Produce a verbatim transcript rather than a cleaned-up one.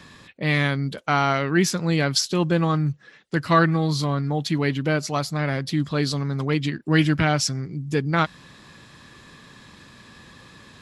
And uh, recently, I've still been on the Cardinals on multi-wager bets. Last night, I had two plays on them in the wager wager pass and did not